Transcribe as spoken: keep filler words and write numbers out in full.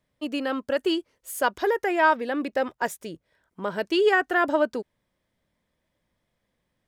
दिनं प्रति सफलतया विलम्बितम् अस्ति, महती यात्रा भवतु।